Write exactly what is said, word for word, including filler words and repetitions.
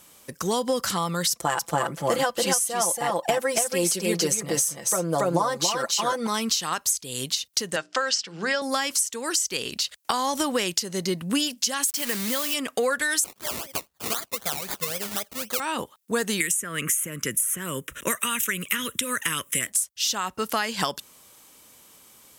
A global commerce platform that helps that you helps sell, sell at every, every stage, stage of your business. Your business. From the From launch, launch your online shop stage to the first real-life store stage, all the way to the did we just hit a million orders? Grow. Whether you're selling scented soap or offering outdoor outfits, Shopify helps